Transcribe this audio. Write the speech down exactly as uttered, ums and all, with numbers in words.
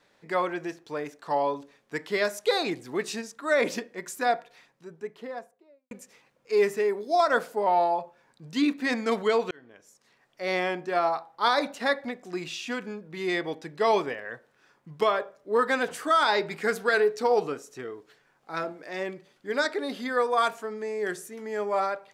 go to this place called the Cascades, which is great, except that the Cascades is a waterfall deep in the wilderness. And uh, I technically shouldn't be able to go there, but we're gonna try because Reddit told us to. Um, and you're not gonna hear a lot from me or see me a lot